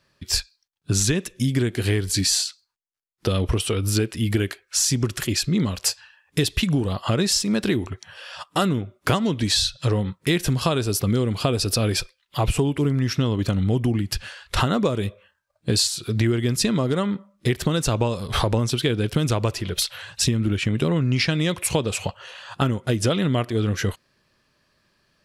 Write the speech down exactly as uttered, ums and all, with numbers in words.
Z Y ღერძის და უпростоად Z Y სიბრტყის მიმართ ეს ფიგურა არის სიმეტრიული. ანუ გამოდის რომ ერთ მხარესაც და მეორე მხარესაც არის აბსოლუტური მნიშვნელობით, ანუ მოდულით თანაბარი ეს დივერგენცია, მაგრამ ერთმანეთს აბალანსებს კი არა და ერთმანეთს აბათილებს სიამდვილეში, იმიტომ რომ ნიშანი აქვს სხვადასხვა. ანუ აი ძალიან მარტივად რომ შევხვდებით